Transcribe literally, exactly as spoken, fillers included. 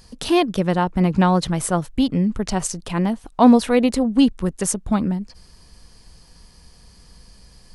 I can't give it up and acknowledge myself beaten, protested Kenneth, almost ready to weep with disappointment.